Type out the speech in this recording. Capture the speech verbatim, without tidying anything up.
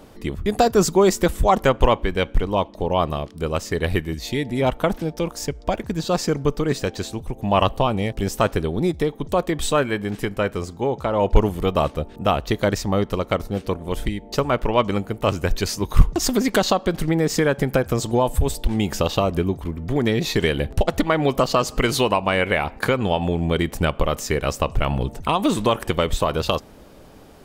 Teen Titans Go este foarte aproape de a prelua coroana de la seria Head and Shade, iar Cartoon Network se pare că deja sărbătorește acest lucru cu maratoane prin Statele Unite, cu toate episoadele din Teen Titans Go care au apărut vreodată. Da, cei care se mai uită la Cartoon Network vor fi cel mai probabil încântați de acest lucru. Să vă zic așa, pentru mine seria Teen Titans Go a fost un mix așa de lucruri bune și rele. Poate mai mult așa spre zona mai rea, că nu am urmărit neapărat seria asta prea mult. Am văzut doar câteva episoade așa.